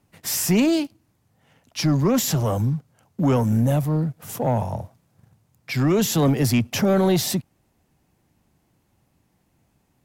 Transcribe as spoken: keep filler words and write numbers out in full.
See, Jerusalem will never fall. Jerusalem is eternally secure.